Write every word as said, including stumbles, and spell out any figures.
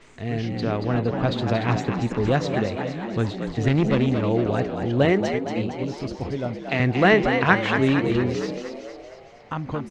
And uh, one of the questions I asked the people yesterday was, does anybody know what Lent is? And Lent actually is